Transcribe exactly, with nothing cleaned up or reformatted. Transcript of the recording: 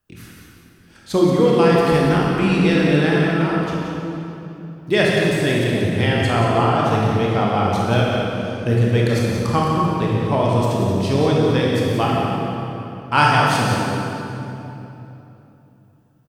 So your life cannot be in an inanimate object. Yes, these things can enhance our lives, they can make our lives better, they can make us more comfortable, they can cause us to enjoy the things of life. I have some